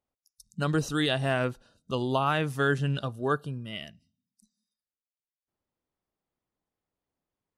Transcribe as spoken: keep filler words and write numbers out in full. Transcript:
Number three, I have the live version of Working Man.